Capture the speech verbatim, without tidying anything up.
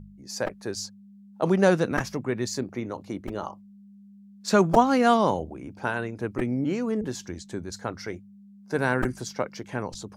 sectors, and we know that National Grid is simply not keeping up. So why are we planning to bring new industries to this country that our infrastructure cannot support?